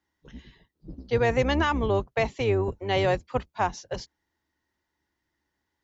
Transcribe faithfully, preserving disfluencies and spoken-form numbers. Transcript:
Dyw e ddim yn amlwg beth yw neu oedd pwrpas y